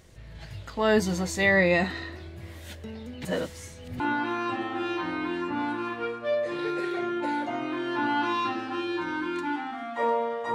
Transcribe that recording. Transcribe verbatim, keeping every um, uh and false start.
closes this area.